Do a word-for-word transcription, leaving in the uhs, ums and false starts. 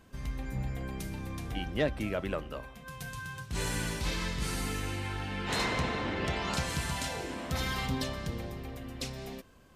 Iñaki Gabilondo.